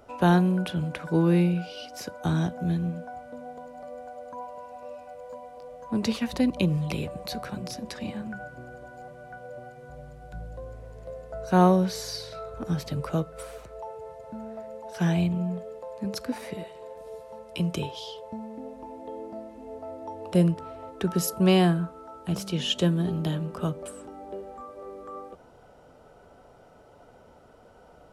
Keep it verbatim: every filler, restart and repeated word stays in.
entspannt und ruhig zu atmen und dich auf dein Innenleben zu konzentrieren. Raus aus dem Kopf, rein ins Gefühl, in dich. Denn du bist mehr als die Stimme in deinem Kopf.